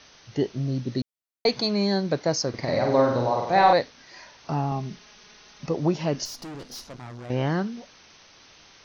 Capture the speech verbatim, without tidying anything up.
didn't need to be taken in, but that's okay. I learned a lot about it. Um, but we had students from Iran,